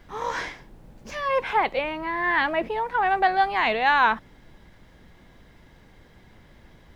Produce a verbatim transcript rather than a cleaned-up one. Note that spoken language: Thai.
ใช่แพทเองอะทำไมพี่ต้องทำให้มันเป็นเรื่องใหญ่ด้วยอะ